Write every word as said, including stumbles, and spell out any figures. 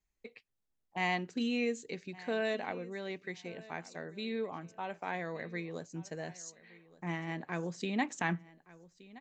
And please, if you could, I would really appreciate a five-star review on Spotify or wherever you listen to this. And I will see you next time.